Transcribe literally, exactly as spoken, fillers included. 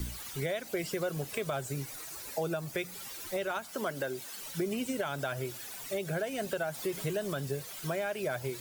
गैर पेशेवर मुक्केबाज़ी ओलंपिक ऐं राष्ट्रमंडल ॿिन्ही जी रांदि आहे ऐं घणई अंतर्राष्ट्रीय खेलनि मंझि मयारी आहे।